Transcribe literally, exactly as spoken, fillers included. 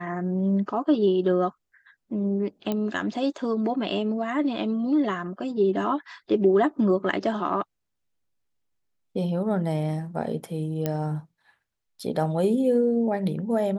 À, có cái gì được. Ừm, em cảm thấy thương bố mẹ em quá nên em muốn làm cái gì đó để bù đắp ngược lại cho họ. Chị hiểu rồi nè, vậy thì ờ, chị đồng ý với quan điểm của em.